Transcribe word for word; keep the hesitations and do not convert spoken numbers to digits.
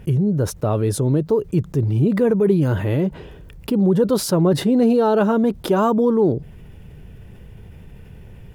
इन दस्तावेज़ों में तो इतनी गड़बड़ियाँ हैं कि मुझे तो समझ ही नहीं आ रहा मैं क्या बोलूँ।